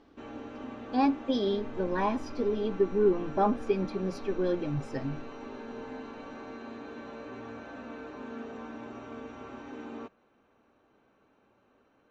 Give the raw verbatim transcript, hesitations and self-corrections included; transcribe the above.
Aunt Bee, the last to leave the room, bumps into Mister Williamson.